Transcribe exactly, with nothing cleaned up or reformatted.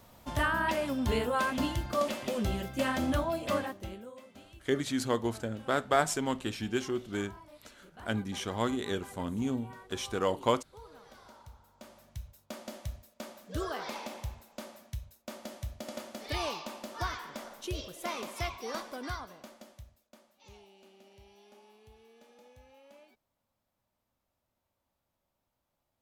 خیلی چیزها گفتن. بعد بحث ما کشیده شد به اندیشه های عرفانی و اشتراکات.